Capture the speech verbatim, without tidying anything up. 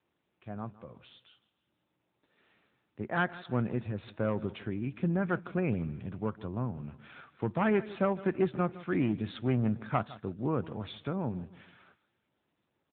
cannot boast. The axe, when it has felled a tree, can never claim it worked alone, for by itself it is not free to swing and cut the wood or stone.